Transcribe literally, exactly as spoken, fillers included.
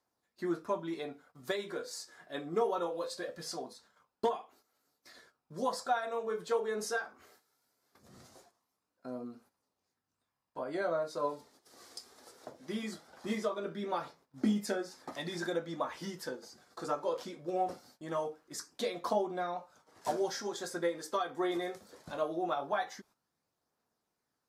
He was probably in Vegas, and no, I don't watch the episodes. But what's going on with Joey and Sam? Um, but yeah, man. So these these are gonna be my beaters, and these are gonna be my heaters, because I've got to keep warm. You know, it's getting cold now. I wore shorts yesterday and it started raining, and I wore my white shoes.